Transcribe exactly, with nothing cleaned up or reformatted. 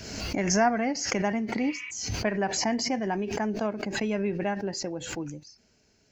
Els arbres quedaren trists per l'absència de l'amic cantor que feia vibrar les seues fulles.